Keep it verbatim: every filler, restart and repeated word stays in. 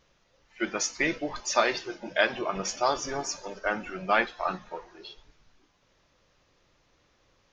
Für das Drehbuch zeichneten Andrew Anastasios und Andrew Knight verantwortlich.